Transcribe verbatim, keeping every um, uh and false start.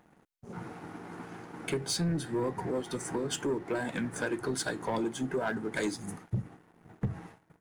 Kitson's work was the first to apply empirical psychology to advertising.